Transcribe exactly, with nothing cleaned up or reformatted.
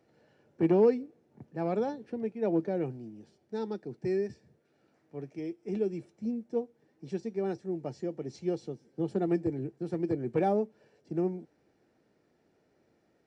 Pero hoy, la verdad, yo me quiero abocar a los niños, nada más que a ustedes, porque es lo distinto, y yo sé que van a hacer un paseo precioso, no solamente en el, no solamente en el Prado, sino